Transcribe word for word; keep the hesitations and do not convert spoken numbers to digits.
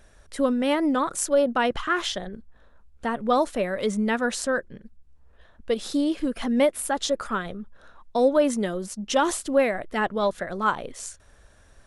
To a man not swayed by passion, that welfare is never certain. But he who commits such a crime always knows just where that welfare lies.